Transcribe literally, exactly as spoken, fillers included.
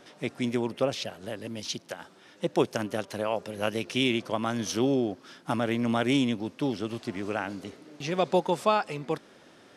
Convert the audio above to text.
e quindi ho voluto lasciarle le mie città. E poi tante altre opere, da De Chirico a Manzù, a Marino Marini, Guttuso, tutti i più grandi. Diceva poco fa, è importante